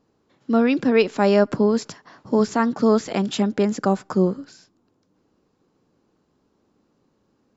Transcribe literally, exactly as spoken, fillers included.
Marine Parade Fire Post How Sun Close and Champions Golf Course